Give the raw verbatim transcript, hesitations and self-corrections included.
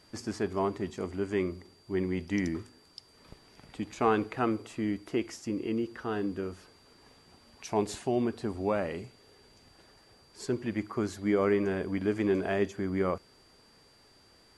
This disadvantage of living when we do, to try and come to text in any kind of transformative way, simply because we are in a, we live in an age where we are